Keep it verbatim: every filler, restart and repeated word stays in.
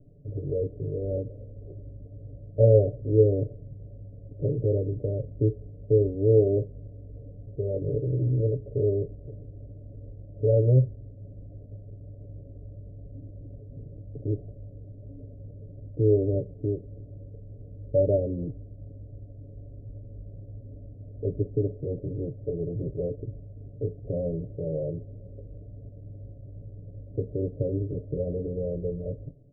Situation Oh, yeah. Thank God I did that. This is so raw. So I don't know what you want to call it. Flavor. Just doing that shit. But, um, it just sort of forces me a little bit like it's time, so, um, the first time you just surrounded around and like,